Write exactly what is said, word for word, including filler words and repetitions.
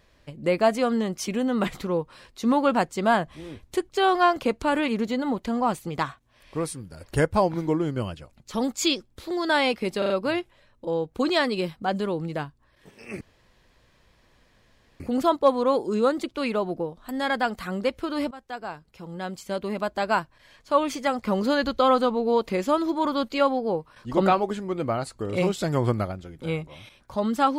네 가지 없는 지르는 말투로 주목을 받지만 음. 특정한 계파를 이루지는 못한 것 같습니다. 그렇습니다. 계파 없는 걸로 유명하죠. 정치 풍운하의 궤적을 어, 본의 아니게 만들어 옵니다. 공선법으로 의원직도 잃어보고 한나라당 당대표도 해봤다가 경남지사도 해봤다가 서울시장 경선에도 떨어져보고 대선 후보로도 뛰어보고 이거 검... 까먹으신 분들 많았을 거예요. 예. 서울시장 경선 나간 적 있다는 예. 거. 검사 후